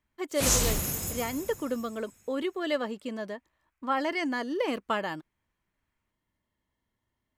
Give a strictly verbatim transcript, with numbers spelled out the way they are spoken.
ചെലവുകൾ രണ്ട് കുടുംബങ്ങളും ഒരുപോലെ വഹിക്കുന്നത് വളരെ നല്ല ഏർപ്പാടാണ്.